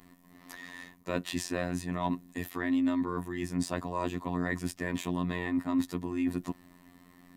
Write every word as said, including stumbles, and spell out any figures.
But she says, you know, if for any number of reasons, psychological or existential, a man comes to believe that the